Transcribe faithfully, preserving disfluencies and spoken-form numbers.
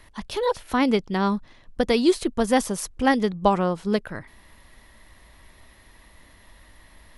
I cannot find it now, but I used to possess a splendid bottle of liquor.